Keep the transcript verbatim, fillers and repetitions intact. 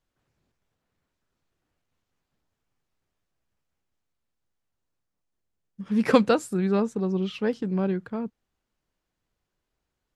Wie kommt das denn? Wieso hast du da so eine Schwäche in Mario Kart?